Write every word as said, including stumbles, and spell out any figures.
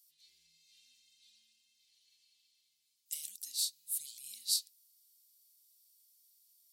Έρωτες, φιλίες.